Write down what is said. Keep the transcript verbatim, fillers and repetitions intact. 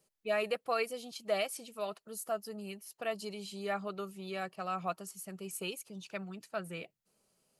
E aí depois a gente desce de volta para os Estados Unidos para dirigir a rodovia, aquela Rota sessenta e seis, que a gente quer muito fazer.